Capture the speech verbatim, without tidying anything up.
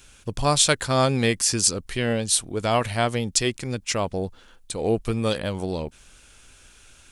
The Pasha Khan makes his appearance without having taken the trouble to open the envelope.